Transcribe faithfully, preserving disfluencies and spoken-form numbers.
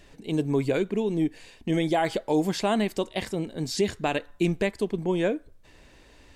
in het milieu. Ik bedoel, nu, nu we een jaartje overslaan, heeft dat echt een, een zichtbare impact op het milieu?